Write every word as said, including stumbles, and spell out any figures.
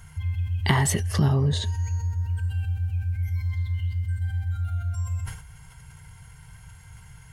as it flows.